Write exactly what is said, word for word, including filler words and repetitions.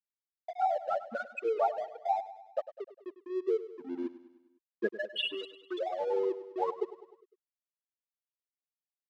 dimension, reality,